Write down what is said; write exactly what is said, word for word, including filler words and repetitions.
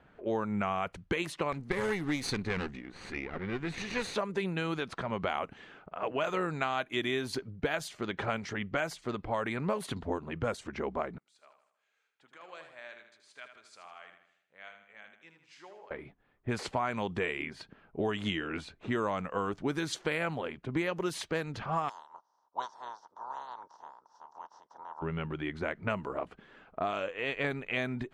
or not, based on very recent interviews. See, I mean, this is just something new that's come about. Uh, whether or not it is best for the country, best for the party, and most importantly, best for Joe Biden himself, to go ahead and to step aside and, and enjoy his final days or years here on Earth with his family, to be able to spend time with his grandkids, of which he can never remember the exact number of, uh, and and